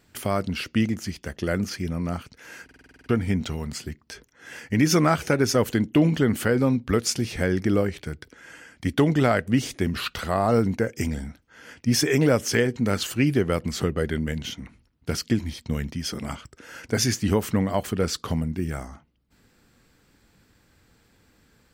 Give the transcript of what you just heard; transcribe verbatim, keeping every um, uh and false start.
Faden spiegelt sich der Glanz jener Nacht, die schon hinter uns liegt. In dieser Nacht hat es auf den dunklen Feldern plötzlich hell geleuchtet. Die Dunkelheit wich dem Strahlen der Engel. Diese Engel erzählten, dass Friede werden soll bei den Menschen. Das gilt nicht nur in dieser Nacht. Das ist die Hoffnung auch für das kommende Jahr.